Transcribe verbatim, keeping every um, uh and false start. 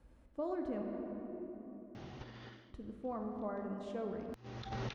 Fuller to to the form required in the show ring.